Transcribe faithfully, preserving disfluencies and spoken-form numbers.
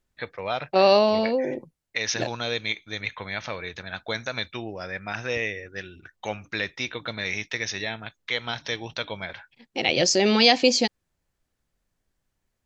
que probar. Porque Oh, esa es claro. una de, mi- de mis comidas favoritas. Mira, cuéntame tú, además de, del completico que me dijiste que se llama, ¿qué más te gusta comer? Mira, yo soy muy aficionada